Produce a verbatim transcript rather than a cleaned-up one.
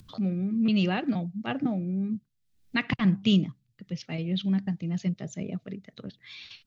como un minibar, no, un bar, no, un, una cantina, que pues para ellos es una cantina sentarse ahí afuera y todo eso.